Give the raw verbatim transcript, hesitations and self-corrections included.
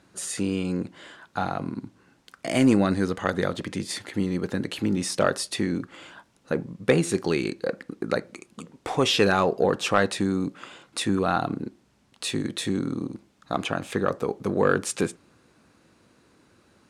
seeing um, anyone who's a part of the L G B T community within the community starts to like basically like push it out or try to to um, to to I'm trying to figure out the the words to